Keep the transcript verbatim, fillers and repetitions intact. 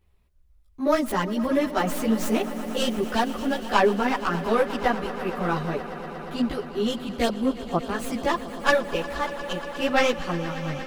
মই জানিবলৈ পাইছিলো যে এই দোকানখনত কাৰোবাৰ আগৰ কিতাপ বিক্ৰী কৰা হয়, কিন্তু এই কিতাপবোৰ ফটা-চিটা আৰু দেখাত একেবাৰে ভাল নহয়।